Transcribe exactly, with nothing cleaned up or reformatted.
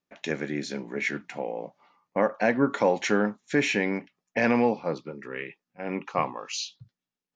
activities in Richard Toll are agriculture, fishing, animal husbandry, and commerce.